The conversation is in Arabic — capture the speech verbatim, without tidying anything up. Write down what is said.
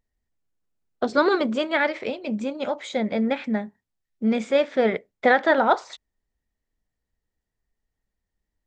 اصل هما مديني، عارف ايه، مديني اوبشن ان احنا نسافر تلاتة العصر.